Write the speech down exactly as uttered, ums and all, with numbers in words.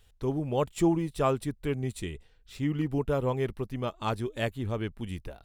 তবু মঠচৌরি চালচিত্রের নীচে শিউলিবোঁটা রঙের প্রতিমা আজও একইভাবে পূজিতা